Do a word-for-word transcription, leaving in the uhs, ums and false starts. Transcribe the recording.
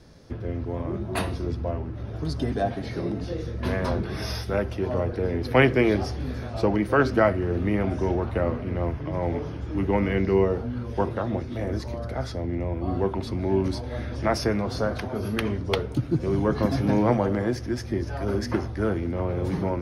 Thing going on going into this bye week. What does Gabe Akers feel? Man, that kid right there. The funny thing is, so when he first got here, me and him would go work out, you know. Um, we go in the indoor, work out. I'm like, man, this kid's got something, you know. We work on some moves. Not saying no sacks because of me, but you know, we work on some moves. I'm like, man, this, this kid's good. This kid's good, you know. And we going